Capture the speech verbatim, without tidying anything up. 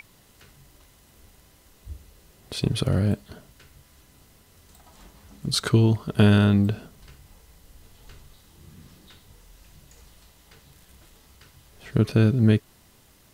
Seems alright. That's cool. And let's rotate and make